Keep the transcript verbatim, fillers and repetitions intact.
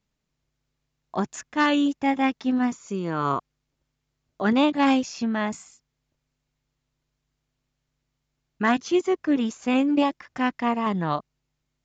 お使いいただきますよう、お願いします。まちづくり戦略課からの